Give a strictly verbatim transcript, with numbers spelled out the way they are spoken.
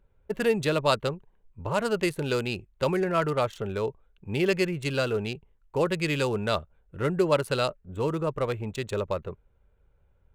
Catherine జలపాతం భారతదేశంలోని తమిళనాడు రాష్ట్రంలో నీలగిరి జిల్లాలోని కోటగిరిలో ఉన్న రెండు వరసల జోరుగా ప్రవహించే జలపాతం.